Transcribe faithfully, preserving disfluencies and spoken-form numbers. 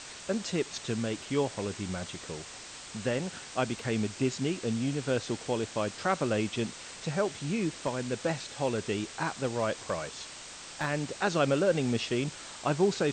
and tips to make your holiday magical. Then I became a Disney and Universal qualified travel agent to help you find the best holiday at the right price. And as I'm a learning machine, I've also